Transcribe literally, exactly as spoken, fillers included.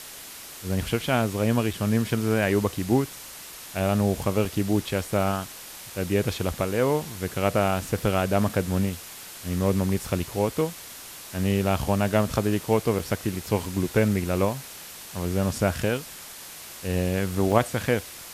אז אני חושב שהזרעים הראשונים של זה היו בקיבוץ. היה לנו חבר קיבוץ שעשה את הדיאטה של הפלאו, וקרא את הספר האדם הקדמוני. אני מאוד ממליץ לך לקרוא אותו. אני לאחרונה גם התחלתי לקרוא אותו, והפסקתי לצרוך גלוטן בגללו, אבל זה נושא אחר. והוא רץ יחף.